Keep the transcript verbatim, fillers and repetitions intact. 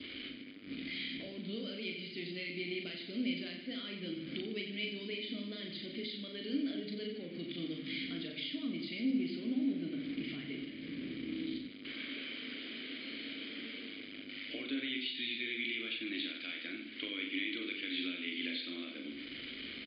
Ordu Arı Yetiştiricileri Birliği Başkanı Necati Aydın, Doğu ve Güneydoğu'da yaşanılan çatışmaların arıcıları korkuttuğunu, ancak şu an için bir sorun olmadığını ifade etti. Ordu Arı Yetiştiricileri Birliği Başkanı Necati Aydın, Doğu ve Güneydoğu'daki arıcılarla ilgili açıklamalarda bulundu.